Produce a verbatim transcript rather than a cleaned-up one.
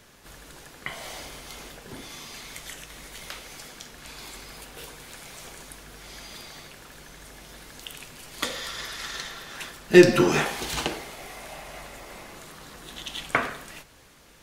E due.